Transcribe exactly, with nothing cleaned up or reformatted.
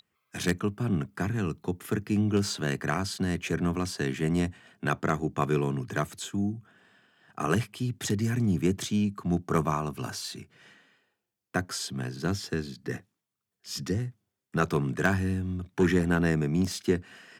řekl pan Karel Kopfrkingl své krásné černovlasé ženě na prahu pavilonu dravců a lehký předjarní větřík mu provál vlasy. Tak jsme zase zde. Zde, na tom drahém, požehnaném místě,